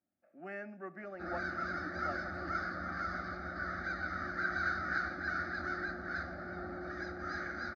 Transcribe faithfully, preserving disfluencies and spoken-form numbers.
when revealing what he looks like.